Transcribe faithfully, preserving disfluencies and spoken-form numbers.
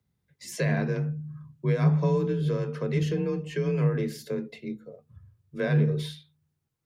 He said, "We uphold the traditional journalistic values".